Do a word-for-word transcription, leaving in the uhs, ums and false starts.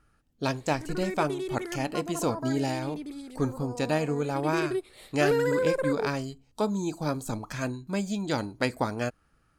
หลังจากที่ได้ฟังพอดแคสต์เอพิโซดนี้แล้วคุณคงจะได้รู้แล้วว่างาน ยู เอ็กซ์ ยู ไอ ก็มีความสำคัญไม่ยิ่งหย่อนไปกว่างาน